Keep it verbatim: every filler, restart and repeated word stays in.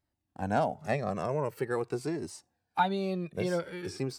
I know. Hang on. I want to figure out what this is. I mean, this, you know, it seems